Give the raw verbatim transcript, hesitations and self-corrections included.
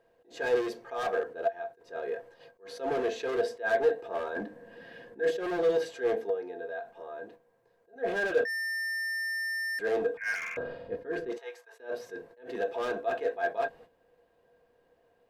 Chinese proverb that I have to tell you, where someone is shown a stagnant pond, and they're shown a little stream flowing into that pond, and they're handed a drain the At first, they take the steps to empty the pond bucket by bucket.